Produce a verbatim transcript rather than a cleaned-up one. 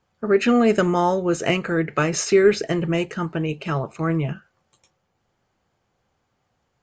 Originally the mall was anchored by Sears and May Company California.